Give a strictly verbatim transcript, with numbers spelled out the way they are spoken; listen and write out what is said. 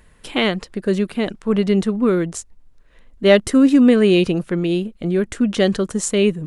Can't, because you can't put it into words. They are too humiliating for me, and you're too gentle to say them.